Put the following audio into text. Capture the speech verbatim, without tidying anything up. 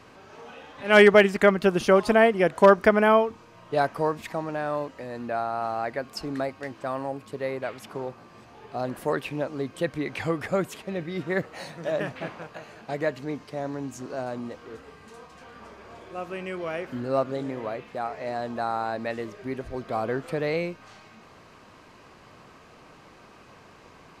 And all your buddies are coming to the show tonight? You got Corb coming out? Yeah, Corb's coming out, and uh, I got to see Mike McDonald today. That was cool. Unfortunately, Tippy at Go-Go's going to be here. And I got to meet Cameron's uh, lovely new wife. Lovely new wife, yeah. And uh, I met his beautiful daughter today.